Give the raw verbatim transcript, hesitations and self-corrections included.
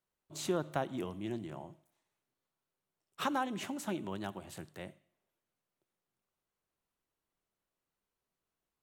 지었다 이 의미는요, 하나님 형상이 뭐냐고 했을 때